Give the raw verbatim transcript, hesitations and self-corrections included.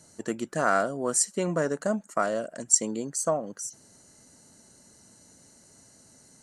with a guitar was sitting by the campfire and singing songs.